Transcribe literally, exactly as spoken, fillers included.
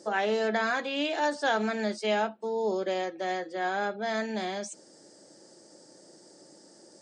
सायडारी असा मनस्या पूर द जाबन